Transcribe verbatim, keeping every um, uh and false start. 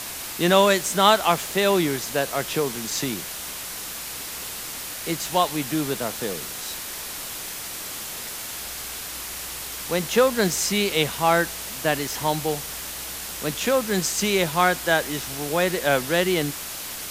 You know, it's not our failures that our children see. It's what we do with our failures. When children see a heart that is humble, when children see a heart that is ready, uh, ready and